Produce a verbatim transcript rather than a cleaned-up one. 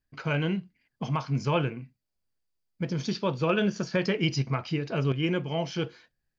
können, auch machen sollen. Mit dem Stichwort sollen ist das Feld der Ethik markiert. Also jene Branche,